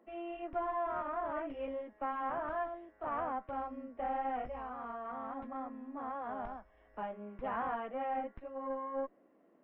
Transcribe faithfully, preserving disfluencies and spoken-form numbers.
വായിൽ പാൽ പാപം തരാമമ്മ പഞ്ചാര ചോ